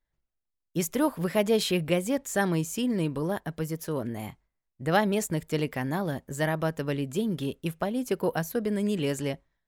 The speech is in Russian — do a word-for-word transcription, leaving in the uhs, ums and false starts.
Из трех выходящих газет самой сильной была оппозиционная. Два местных телеканала зарабатывали деньги и в политику особенно не лезли,